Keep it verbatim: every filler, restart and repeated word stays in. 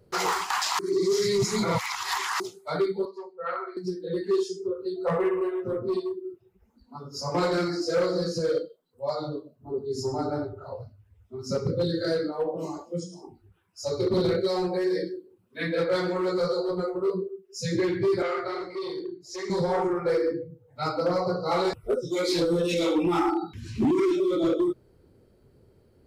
అది కొంచెం ప్రారంభించే డెడికేషన్ తోటి కమిట్మెంట్ తోటి మన సమాజానికి సేవ చేసే వాళ్ళు మనకి సమాజానికి కావాలి. మన సత్తుపల్లి గారి నవ్వడం అదృష్టం. సత్తుపల్లి ఎట్లా ఉండేది, నేను డెబ్బై మూడులో చదువుకున్నప్పుడు సింగిల్ టీ రావడానికి సింగిల్ హోటల్ ఉండేది. దాని తర్వాత కాలేజ్ ప్రతిపక్ష ఎమ్మెల్యేగా ఉన్న